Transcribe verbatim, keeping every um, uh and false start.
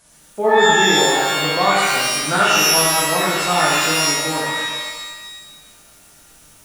Forward wheel of the box is mounted on one of the sides shown on the corner.